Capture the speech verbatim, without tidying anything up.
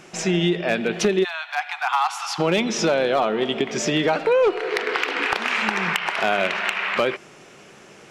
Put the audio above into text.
See, and Attilia back in the house this morning, so yeah, really good to see you guys. Woo! Uh, both